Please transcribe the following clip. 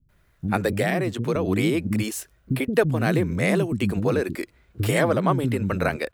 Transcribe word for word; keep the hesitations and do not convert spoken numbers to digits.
அந்த கேரேஜ் பூரா ஒரே கிரீஸ், கிட்ட போனாலே மேல ஒட்டிக்கும் போல இருக்கு. கேவலமா மெயின்டைன் பண்றாங்க.